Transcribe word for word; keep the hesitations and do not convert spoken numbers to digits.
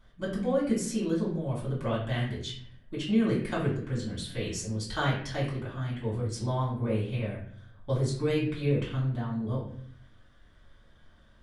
But the boy could see little more for the broad bandage, which nearly covered the prisoner's face and was tied tightly behind over his long grey hair, while his grey beard hung down low.